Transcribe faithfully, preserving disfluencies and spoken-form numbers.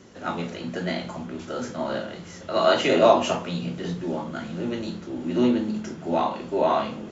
now with the Internet and computers and all that right actually a lot of shopping you can just do online you don't even need to you don't even need to go out you go out